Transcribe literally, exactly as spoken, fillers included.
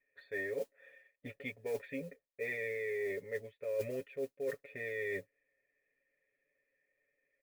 boxeo y kickboxing. Eh, me gustaba mucho porque